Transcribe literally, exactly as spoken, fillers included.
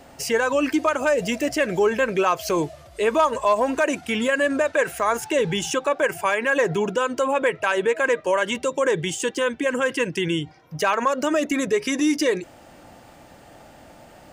সেরা গোলকিপার হয়ে জিতেছেন গোল্ডেন গ্লাভসও। এবং অহংকারী কিলিয়ান এমবাপ্পের ফ্রান্সকে বিশ্বকাপের ফাইনালে দুর্দান্তভাবে টাইব্রেকারে পরাজিত করে বিশ্ব চ্যাম্পিয়ন হয়েছেন তিনি, যার মাধ্যমেই তিনি দেখিয়ে দিয়েছেন